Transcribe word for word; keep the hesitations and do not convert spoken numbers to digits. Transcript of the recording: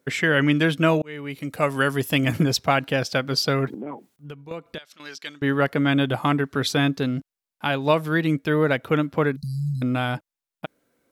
For sure. I mean, there's no way we can cover everything in this podcast episode. No. The book definitely is going to be recommended one hundred percent, and I loved reading through it. I couldn't put it, and uh,